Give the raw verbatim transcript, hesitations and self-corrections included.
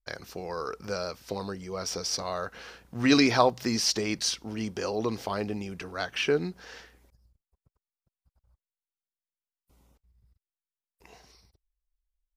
and for the former U S S R really helped these states rebuild and find a new direction.